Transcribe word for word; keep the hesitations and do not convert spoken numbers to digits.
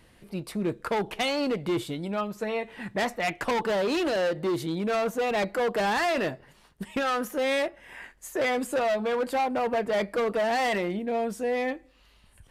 To the cocaine edition, you know what I'm saying? That's that cocaina edition, you know what I'm saying? That cocaina, you know what I'm saying? Samsung, man, what y'all know about that cocaina, you know what I'm saying?